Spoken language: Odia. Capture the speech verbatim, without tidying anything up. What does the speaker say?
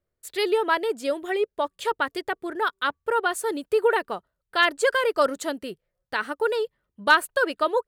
ଅଷ୍ଟ୍ରେଲୀୟମାନେ ଯେଉଁଭଳି ପକ୍ଷପାତିତାପୂର୍ଣ୍ଣ ଆପ୍ରବାସ ନୀତିଗୁଡ଼ାକ କାର୍ଯ୍ୟକାରୀ କରୁଛନ୍ତି, ତାହାକୁ ନେଇ ବାସ୍ତବିକ ମୁଁ